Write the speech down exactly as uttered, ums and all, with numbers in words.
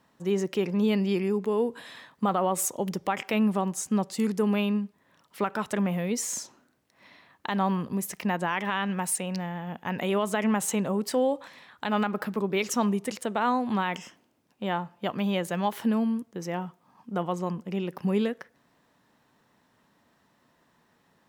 Deze keer niet in die ruwbouw, maar dat was op de parking van het natuurdomein vlak achter mijn huis. En dan moest ik naar daar gaan met zijn... Uh, en hij was daar met zijn auto. En dan heb ik geprobeerd van Dieter te bellen, maar ja, je had mijn gsm afgenomen. Dus ja, dat was dan redelijk moeilijk.